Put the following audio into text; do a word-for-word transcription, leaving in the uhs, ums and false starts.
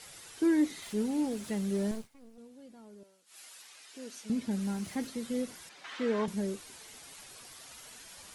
就是食物感觉它一个味道的就形成嘛，它其实是有很